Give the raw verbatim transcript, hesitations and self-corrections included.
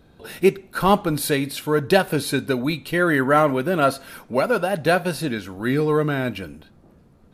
It compensates for a deficit that we carry around within us, whether that deficit is real or imagined.